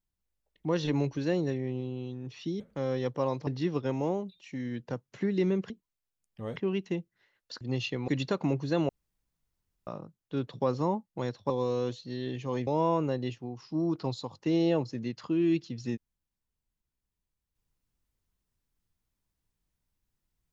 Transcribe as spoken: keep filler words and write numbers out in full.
Moi, j'ai mon cousin, il a eu une fille euh, il y a pas longtemps. Il dit vraiment, tu n'as plus les mêmes pri- Ouais. priorités. Parce que venait chez moi. Que du temps que mon cousin, moi, à deux trois ans, ouais, trois, euh, j'ai- genre, il- on allait jouer au foot, on sortait, on faisait des trucs, il faisait